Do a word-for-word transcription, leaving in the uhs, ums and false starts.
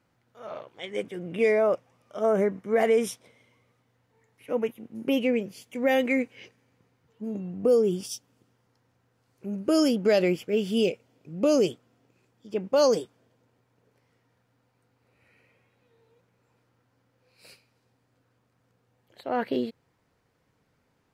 Oh, my little girl. All her brothers. So much bigger and stronger. Bullies. Bully brothers right here. Bully. He's a bully. Sockies.